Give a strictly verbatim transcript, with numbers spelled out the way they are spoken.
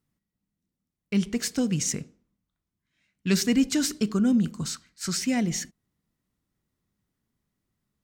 El texto dice: los derechos económicos, sociales,